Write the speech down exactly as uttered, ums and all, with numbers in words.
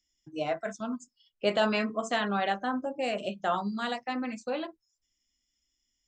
cantidad de personas, que también, o sea, no era tanto que estaban mal acá en Venezuela,